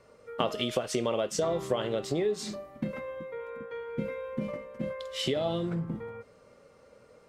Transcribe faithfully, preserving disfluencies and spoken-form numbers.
After E flat C minor by itself, writing continues. Here,